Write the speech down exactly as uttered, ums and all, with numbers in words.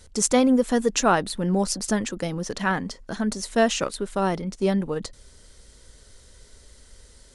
Disdaining the feathered tribes when more substantial game was at hand, the hunters' first shots were fired into the underwood.